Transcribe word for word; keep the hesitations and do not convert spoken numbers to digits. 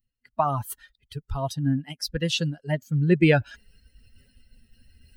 Barth, who took part in an expedition that led from Libya